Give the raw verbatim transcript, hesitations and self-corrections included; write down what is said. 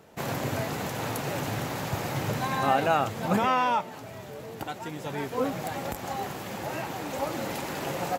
Hala. Na. Touching sa rito.